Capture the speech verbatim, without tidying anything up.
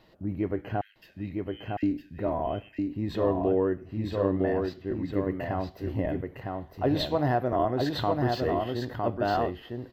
We give account. We give account to God. He's our Lord. He's our Master. We give account to Him. I just want to have an honest conversation about